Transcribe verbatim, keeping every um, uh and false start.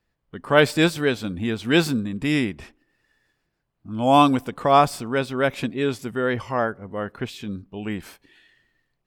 But Christ is risen. He is risen indeed. And along with the cross, the resurrection is the very heart of our Christian belief.